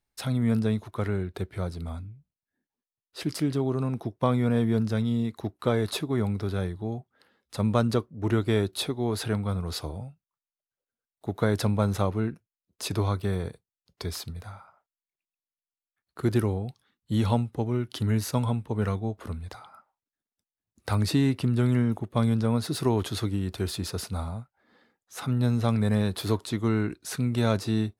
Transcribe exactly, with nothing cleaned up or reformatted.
상임위원장이 국가를 대표하지만 실질적으로는 국방위원회 위원장이 국가의 최고 영도자이고 전반적 무력의 최고 사령관으로서 국가의 전반 사업을 지도하게 됐습니다. 그 뒤로 이 헌법을 김일성 헌법이라고 부릅니다. 당시 김정일 국방위원장은 스스로 주석이 될 수 있었으나 삼 년상 내내 주석직을 승계하지